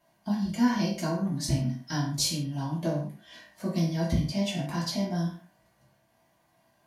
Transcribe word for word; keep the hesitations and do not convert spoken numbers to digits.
我而家喺九龍城衙前塱道，附近有停車場泊車嗎？